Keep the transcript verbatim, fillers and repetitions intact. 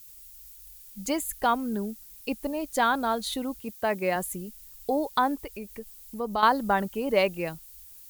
ਜਿਸ ਕੰਮ ਨੂੰ ਇਤਨੇ ਚਾਅ ਨਾਲ ਸ਼ੁਰੂ ਕੀਤਾ ਗਿਆ ਸੀ, ਉਹ ਅੰਤ ਇਕ ਵਬਾਲ ਬਣ ਕੇ ਰਹਿ ਗਿਆ.